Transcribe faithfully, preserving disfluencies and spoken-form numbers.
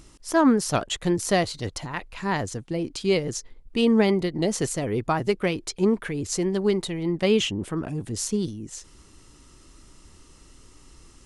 Some such concerted attack has, of late years, been rendered necessary by the great increase in the winter invasion from overseas.